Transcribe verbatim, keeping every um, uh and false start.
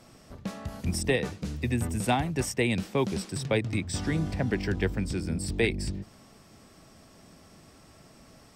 Instead, it is designed to stay in focus despite the extreme temperature differences in space,